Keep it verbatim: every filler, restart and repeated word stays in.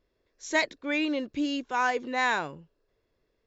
Set green in P five now.